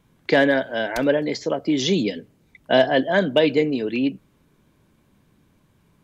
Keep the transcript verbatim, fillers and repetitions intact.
كان عملا استراتيجيا. الآن بايدن يريد